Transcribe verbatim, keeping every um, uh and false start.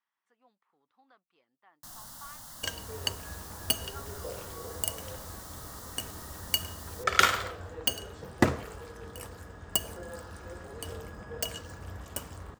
用普通的扁担挑